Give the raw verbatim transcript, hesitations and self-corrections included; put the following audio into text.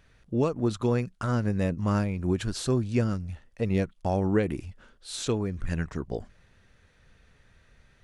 What was going on in that mind which was so young and yet already so impenetrable?